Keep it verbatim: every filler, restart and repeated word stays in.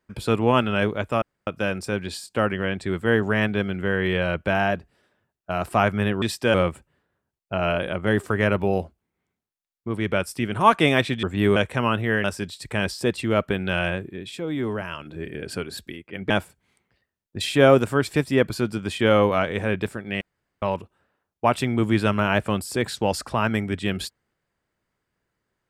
episode one, and I, I thought that instead of just starting right into a very random and very uh, bad uh, five minute just of uh, a very forgettable movie about Stephen Hawking, I should review. Uh, come on here and message to kind of set you up and uh, show you around, uh, so to speak. And Beth, the show, the first fifty episodes of the show, uh, it had a different name called "Watching Movies on My iPhone six Whilst Climbing the Gym."